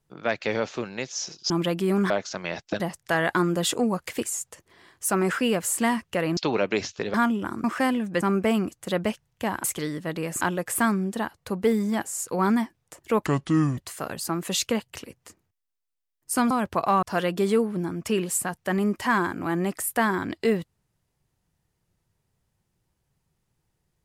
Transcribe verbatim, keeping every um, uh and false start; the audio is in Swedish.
verkar ju ha funnits som regionverksamheten, berättar Anders Åkvist, som är chefsläkare i stora brister i Halland, och själv som Bengt, Rebecka skriver det Alexandra, Tobias och Annette råkat ut för som förskräckligt. Som svar på att har regionen tillsatt en intern och en extern ut